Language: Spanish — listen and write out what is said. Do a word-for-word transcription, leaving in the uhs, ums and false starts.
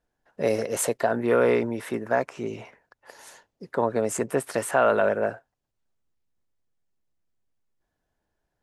eh, ese cambio en mi feedback y, y como que me siento estresado, la verdad.